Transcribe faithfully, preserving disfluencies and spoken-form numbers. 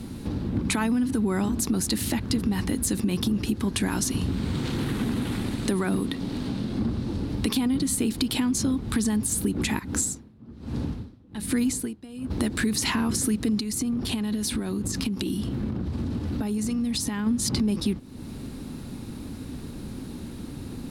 Try one of the world's most effective methods of making people drowsy. The Road. The Canada Safety Council presents Sleep Tracks, a free sleep aid that proves how sleep-inducing Canada's roads can be by using their sounds to make you